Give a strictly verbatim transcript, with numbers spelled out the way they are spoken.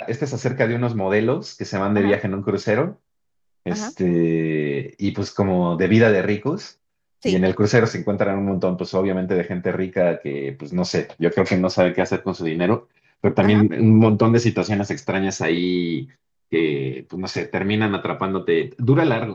Este es acerca de unos modelos que se van de Ajá, viaje en un crucero, ajá. este, y pues como de vida de ricos. Y en Sí, el crucero se encuentran un montón, pues obviamente de gente rica que, pues no sé, yo creo que no sabe qué hacer con su dinero, pero ajá. también un montón de situaciones extrañas ahí que, pues no sé, terminan atrapándote. Dura largo.